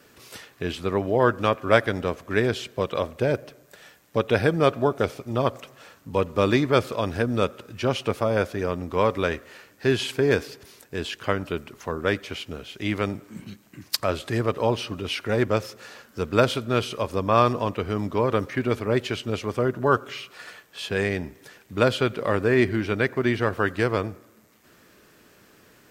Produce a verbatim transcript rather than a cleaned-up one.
Is the reward not reckoned of grace, but of debt? But to him that worketh not, but believeth on him that justifieth the ungodly, his faith is counted for righteousness. Even as David also describeth the blessedness of the man unto whom God imputeth righteousness without works, saying, Blessed are they whose iniquities are forgiven,